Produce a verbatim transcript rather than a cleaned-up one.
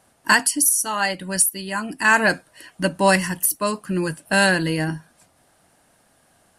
At his side was the young Arab the boy had spoken with earlier.